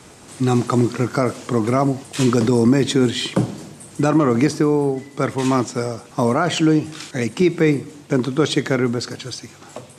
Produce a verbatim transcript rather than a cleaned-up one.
Ne-am cam încărcat programul, încă două meciuri. Dar, mă rog, este o performanță a orașului, a echipei, pentru toți cei care iubesc această echipă.